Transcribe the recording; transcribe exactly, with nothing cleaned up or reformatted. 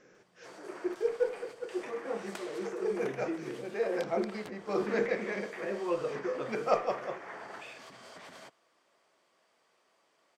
What kind of people are you serving the gym? They are hungry people. No.